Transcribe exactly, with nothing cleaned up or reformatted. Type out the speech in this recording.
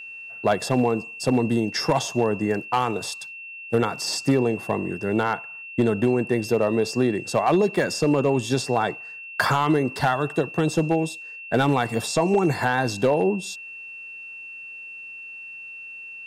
like someone someone being trustworthy and honest. They're not stealing from you. They're not, you know, doing things that are misleading. So I look at some of those just like common character principles. And I'm like, if someone has those,